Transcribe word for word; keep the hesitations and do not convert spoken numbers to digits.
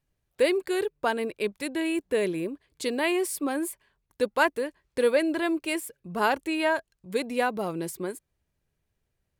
تٔمۍ کٔر پنٕنۍ ابتدٲئی تعلیم چنئیَس منٛز تہٕ پتہٕ ترٛویندرم کِس بھارتیہ ودیا بھونس منٛز۔